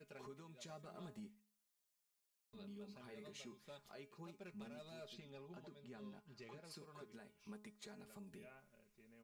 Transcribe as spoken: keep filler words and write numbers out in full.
ꯈꯨꯗꯣꯡꯆꯥꯕ ꯑꯃꯗꯤ ꯅꯤꯌꯣꯝ ꯍꯥꯏꯔꯒꯁꯨ ꯑꯩꯈꯣꯏ ꯃꯅꯤꯄꯨꯔꯗ ꯑꯗꯨꯛ ꯌꯥꯝꯅ ꯈꯨꯠꯁꯨ ꯈꯨꯠꯂꯥꯏ ꯃꯇꯤꯛ ꯆꯥꯅ ꯐꯪꯗꯦ